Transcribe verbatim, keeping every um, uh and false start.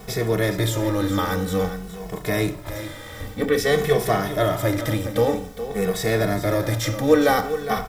se vorrebbe solo il manzo, ok? Io per esempio fai, allora, fai il trito, ovvero sedano, carota e cipolla,